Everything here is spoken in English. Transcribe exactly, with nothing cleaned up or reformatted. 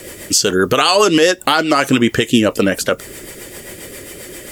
consider. But I'll admit, I'm not going to be picking up the next episode.